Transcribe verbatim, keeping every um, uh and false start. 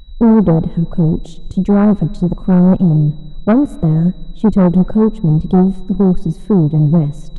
ordered her coach to drive her to the Crown Inn. Once there, she told her coachman to give the horses food and rest.